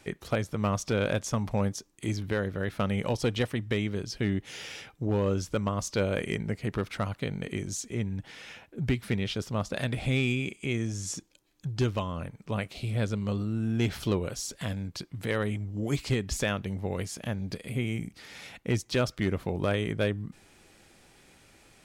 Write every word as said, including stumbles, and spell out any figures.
it plays the Master at some points, is very, very funny. Also, Jeffrey Beavers, who was the Master in The Keeper of Traken, is in Big Finish as the Master, and he is divine. Like, he has a mellifluous and very wicked sounding voice, and he is just beautiful. They they